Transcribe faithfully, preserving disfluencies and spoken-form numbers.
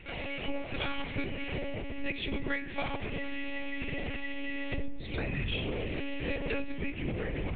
Makes you a great father. Spanish. It doesn't make you a great father.